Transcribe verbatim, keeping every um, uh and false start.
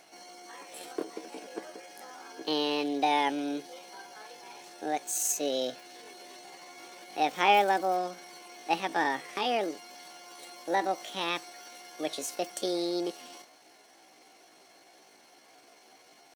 And, um, let's see. They have higher level, they have a higher level cap, which is fifteen.